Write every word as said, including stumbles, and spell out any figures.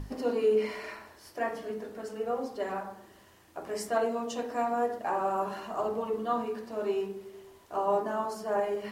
ktorí stratili trpezlivosť a, a prestali ho očakávať, a, ale boli mnohí, ktorí a, naozaj